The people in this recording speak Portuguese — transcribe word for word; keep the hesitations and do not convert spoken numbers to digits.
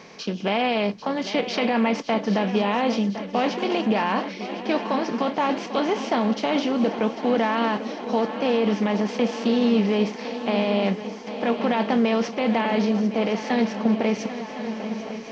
Tiver, quando che- chegar mais perto da viagem, pode me ligar que eu cons- vou estar à disposição. Te ajuda a procurar roteiros mais acessíveis, é, procurar também hospedagens interessantes com preço